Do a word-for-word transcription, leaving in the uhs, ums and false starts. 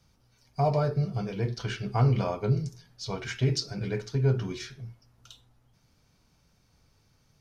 Arbeiten an elektrischen Anlagen sollte stets ein Elektriker durchführen.